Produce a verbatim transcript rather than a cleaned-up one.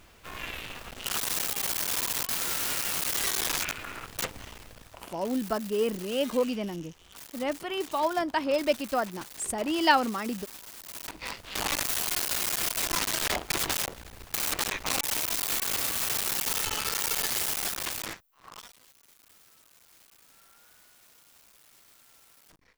Foul ಬಗ್ಗೆ ರೇಗ್ ಹೋಗಿದೆ ನಂಗೆ. ರೆಫರಿ ಫೌಲ್ ಅಂತ ಹೇಳ್ಬೇಕಿತ್ತು ಅದ್ನ. ಸರಿ ಇಲ್ಲ ಅವ್ರು ಮಾಡಿದ್ದು.